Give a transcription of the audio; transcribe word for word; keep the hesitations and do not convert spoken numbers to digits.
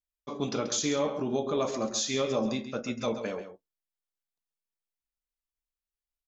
La contracció provoca la flexió del dit petit del peu.